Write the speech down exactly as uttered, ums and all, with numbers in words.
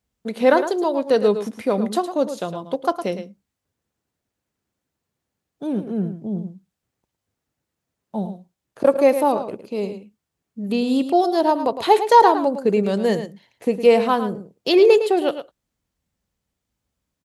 우리 계란찜 먹을 때도 부피 엄청 커지잖아. 똑같아. 응, 응, 응. 어. 그렇게 해서 이렇게 리본을 한번 팔자를 한번 그리면은 그게 한 일이 초 정